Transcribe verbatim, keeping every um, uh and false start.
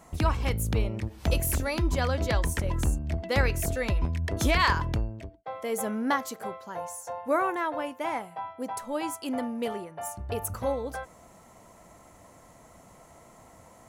Your head spin. Extreme Jello Gel Sticks. They're extreme. Yeah! There's a magical place. We're on our way there with toys in the millions. It's called